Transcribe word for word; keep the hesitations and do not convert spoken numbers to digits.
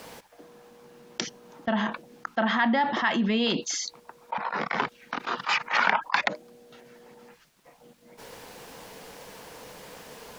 terhadap H I V AIDS.